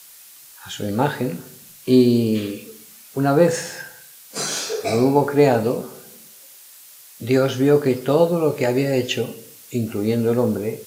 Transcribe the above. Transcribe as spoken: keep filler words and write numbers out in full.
a su imagen, y una vez lo hubo creado, Dios vio que todo lo que había hecho, incluyendo el hombre,